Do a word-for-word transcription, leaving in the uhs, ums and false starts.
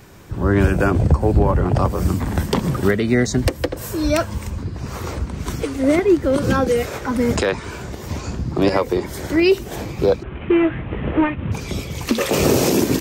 We're gonna dump cold water on top of them. Ready, Garrison? Yep. Ready, go. I'll do it. I'll do it. Okay. Let me help you. Three. Yep. Two. One.